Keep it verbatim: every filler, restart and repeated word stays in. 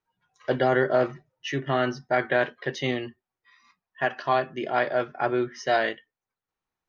A daughter of Chupan's, Bagdat Khatun, had caught the eye of Abu Sa'id.